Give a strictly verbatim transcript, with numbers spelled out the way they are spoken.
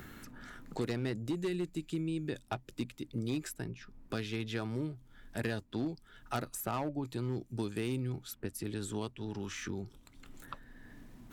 kuriame didelė tikimybė aptikti nykstančių, pažeidžiamų, retų ar saugotinų buveinių specializuotų rūšių.